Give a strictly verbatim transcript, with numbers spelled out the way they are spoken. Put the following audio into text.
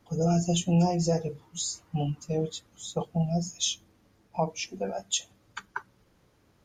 خدا ازشون نگذره، پوست مونده و استخون ازش آب شده بچه.